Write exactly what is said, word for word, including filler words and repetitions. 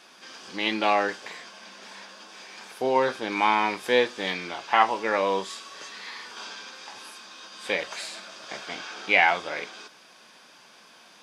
Me and Dark fourth, and Mom fifth, and uh, Powerful Girls sixth, I think. Yeah, I was right.